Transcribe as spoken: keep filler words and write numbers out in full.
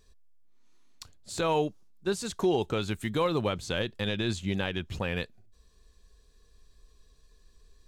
So this is cool because if you go to the website, and it is United Planet